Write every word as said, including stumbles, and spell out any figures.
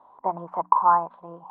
Then he said quietly,